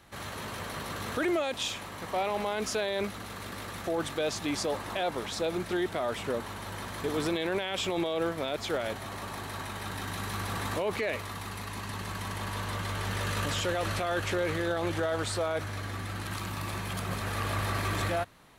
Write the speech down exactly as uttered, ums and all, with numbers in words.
Pretty much, if I don't mind saying, Ford's best diesel ever. seven three Power Stroke. It was an International motor, that's right. Okay. Let's check out the tire tread here on the driver's side.